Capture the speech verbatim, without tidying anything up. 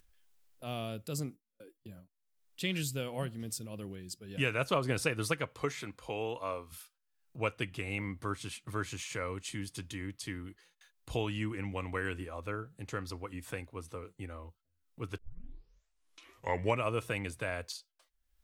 uh, doesn't, uh, you know, changes the arguments in other ways. But yeah, yeah, that's what I was gonna say. There's like a push and pull of what the game versus versus show choose to do to pull you in one way or the other in terms of what you think was the, you know, was the. Uh, one other thing is that